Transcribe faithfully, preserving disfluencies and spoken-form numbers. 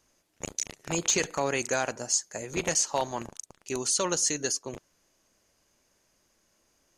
Mi ĉirkaŭrigardas kaj vidas homon, kiu sole sidas kun